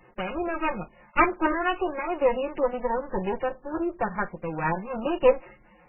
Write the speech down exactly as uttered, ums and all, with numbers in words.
पैनी नजर है। हम कोरोना के नए वेरिएंट ओमिक्रॉन को लेकर पूरी तरह से तैयार हैं, लेकिन